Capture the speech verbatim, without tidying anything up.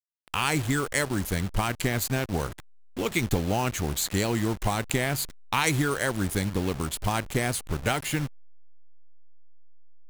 I Hear Everything Podcast Network. Looking to launch or scale your podcast? I Hear Everything delivers podcast production,